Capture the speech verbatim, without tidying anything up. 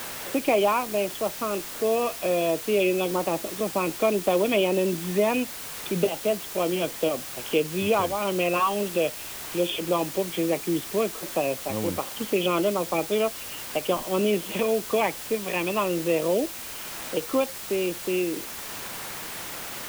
Tu sais qu'ailleurs, ben, soixante cas, euh, tu sais, il y a eu une augmentation de soixante cas en Outaouais, mais il y en a une dizaine qui dataient du premier octobre. Fait qu'il a dû y okay. avoir un mélange de... Là, je ne blâme pas, puis je les accuse pas. Écoute, ça, ça ah, fait oui. partout ces gens-là dans le santé, là. Fait qu'on on est zéro cas actif, vraiment dans le zéro. Écoute, c'est... c'est...